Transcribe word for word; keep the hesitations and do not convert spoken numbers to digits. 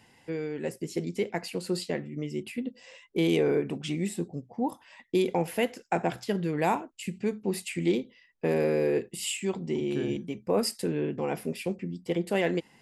heu, la spécialité action sociale vu mes études et heu, donc j'ai eu ce concours et en fait, à partir de là, tu peux postuler, heu, sur des OK. des postes, heu, dans la fonction publique territoriale. Mais